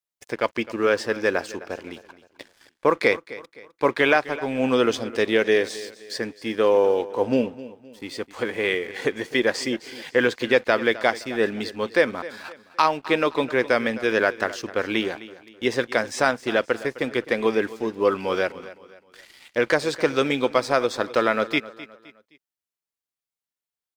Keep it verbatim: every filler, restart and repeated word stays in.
Este capítulo es el de la Superliga. ¿Por qué? Porque enlaza con uno de los anteriores sentido común, si se puede decir así, en los que ya te hablé casi del mismo tema, aunque no concretamente de la tal Superliga, y es el cansancio y la percepción que tengo del fútbol moderno. El caso es que el domingo pasado saltó la noticia